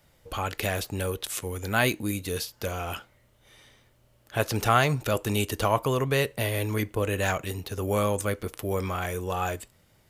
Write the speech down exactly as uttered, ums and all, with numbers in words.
Podcast notes for the night. We just uh, had some time, felt the need to talk a little bit, and we put it out into the world right before my live